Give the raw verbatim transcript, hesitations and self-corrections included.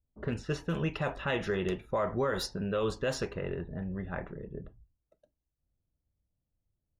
consistently kept hydrated fared worse than those desiccated and rehydrated.